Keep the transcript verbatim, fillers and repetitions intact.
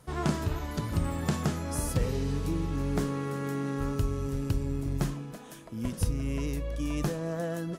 Sevgilim, yitip giden